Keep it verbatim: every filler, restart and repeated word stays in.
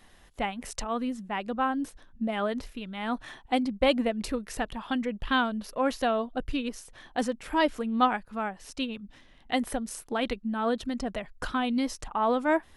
thanks to all these vagabonds, male and female, and beg them to accept a hundred pounds or so apiece as a trifling mark of our esteem, and some slight acknowledgment of their kindness to Oliver?